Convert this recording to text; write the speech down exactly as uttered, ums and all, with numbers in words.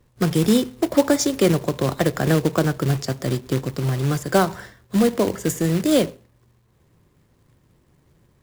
まあ、下痢も交感神経のことはあるかな、動かなくなっちゃったりっていうこともありますが、もう一歩進んで、